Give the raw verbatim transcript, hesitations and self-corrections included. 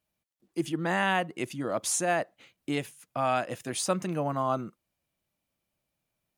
if you're mad, if you're upset, if uh, if there's something going on